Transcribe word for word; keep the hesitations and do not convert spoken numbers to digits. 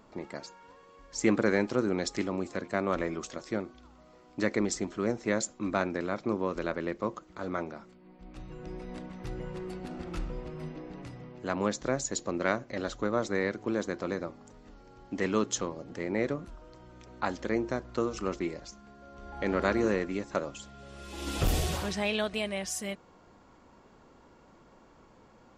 técnicas, siempre dentro de un estilo muy cercano a la ilustración, ya que mis influencias van del Art Nouveau de la Belle Époque al manga. La muestra se expondrá en las Cuevas de Hércules de Toledo, del ocho de enero al treinta todos los días, en horario de diez a dos. Pues ahí lo tienes. Eh.